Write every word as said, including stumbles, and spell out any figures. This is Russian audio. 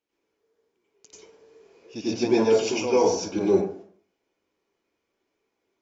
Я тебя не осуждал за спиной.